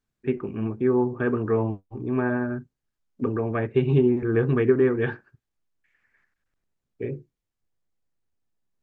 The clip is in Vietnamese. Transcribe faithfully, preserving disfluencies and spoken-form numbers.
Thì cũng mặc dù hơi bận rộn nhưng mà bận rộn vậy thì lương mấy đều đều được. Ok.